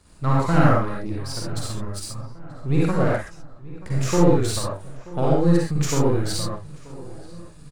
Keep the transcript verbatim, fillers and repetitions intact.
not narrow ideas, said Mister Morrison. Be correct. Control yourself. Always control yourself.